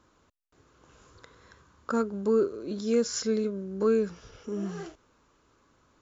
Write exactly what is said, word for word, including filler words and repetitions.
как бы если бы